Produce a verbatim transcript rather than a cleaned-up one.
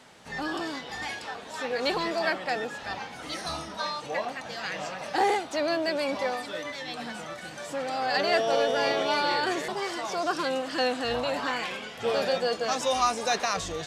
すごい、日本語学科ですから。日本語学科ではある。え、自分で勉強。すごい、ありがとうございます。说得很很很厉害。对对对对。他说他是在大学